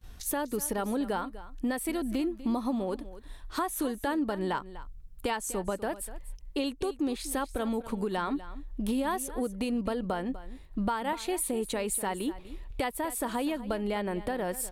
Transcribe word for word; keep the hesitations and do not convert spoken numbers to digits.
चा दुसरा मुलगा नसिरुद्दीन महमूद हा सुलतान बनला. त्यासोबतच इल्तुतमिशचा प्रमुख गुलाम घियास उद्दीन बलबन बाराशे सेहेचाळीस साली त्याचा सहाय्यक बनल्यानंतरच